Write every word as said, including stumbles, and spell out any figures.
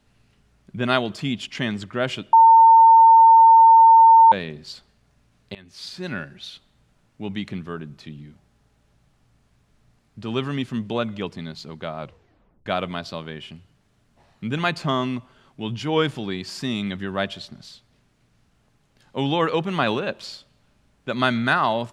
Then I will teach transgressors ways, and sinners will be converted to you. Deliver me from blood guiltiness, O God, God of my salvation. And then my tongue will joyfully sing of your righteousness. O Lord, open my lips, that my mouth